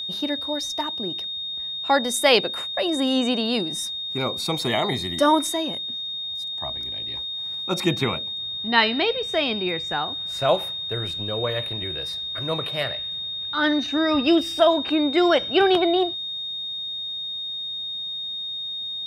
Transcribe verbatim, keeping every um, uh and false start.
Heater core stop leak. Hard to say, but crazy easy to use. You know, some say I'm easy to use. Don't say it. It's probably a good idea. Let's get to it. Now you may be saying to yourself, Self, there's no way I can do this. I'm no mechanic. Untrue, you so can do it. You don't even need